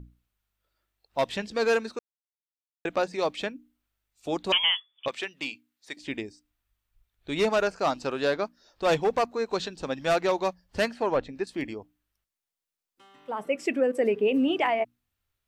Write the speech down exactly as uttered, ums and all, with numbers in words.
Options में अगर हम इसको, मेरे पास ये option fourth option D sixty days, तो ये हमारा इसका आंसर हो जाएगा। तो आई होप आपको ये क्वेश्चन समझ में आ गया होगा। Thanks for watching this video. Class six से ट्वेल्थ से लेके नीट आई